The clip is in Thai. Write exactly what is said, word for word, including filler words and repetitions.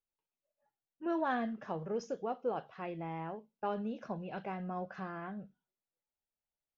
เมื่อวานเขารู้สึกว่าปลอดภัยแล้ว ตอนนี้เขามีอาการเมาค้าง